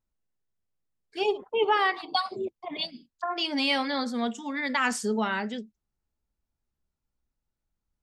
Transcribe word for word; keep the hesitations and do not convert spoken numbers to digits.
可以可以吧？你当地肯定当地肯定也有那种什么驻日大使馆啊，就